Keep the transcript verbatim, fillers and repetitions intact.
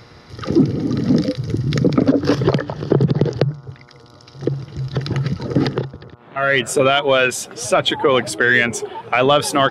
All right, so that was such a cool experience. I love snorkeling.